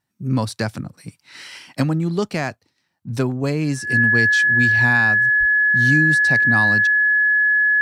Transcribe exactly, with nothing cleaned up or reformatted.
most definitely. And when you look at the ways in which we have used technology